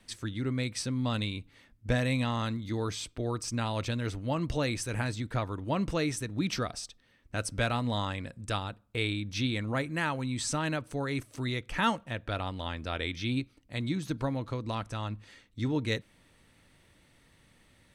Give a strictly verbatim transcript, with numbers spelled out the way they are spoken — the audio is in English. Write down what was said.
for you to make some money betting on your sports knowledge. And there's one place that has you covered, one place that we trust. That's bet online dot a g. And right now, when you sign up for a free account at bet online dot a g and use the promo code LOCKEDON, you will get